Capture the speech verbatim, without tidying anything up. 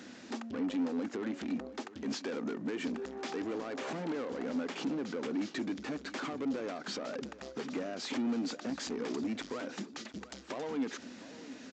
Ranging only thirty feet, instead of their vision, they rely primarily on their keen ability to detect carbon dioxide, the gas humans exhale with each breath. Following a